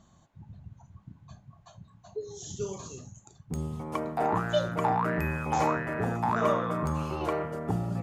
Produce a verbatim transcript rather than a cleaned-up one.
Sorted.